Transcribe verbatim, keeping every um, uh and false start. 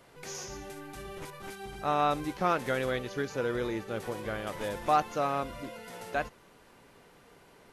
Um, you can't go anywhere in this route, so there really is no point in going up there. But um, that's